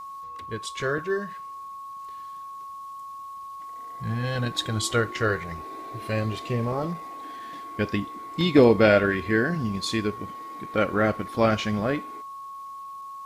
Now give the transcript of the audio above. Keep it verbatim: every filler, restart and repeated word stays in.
its charger, and it's going to start charging. The fan just came on. Got the Ego battery here. You can see the get that rapid flashing light.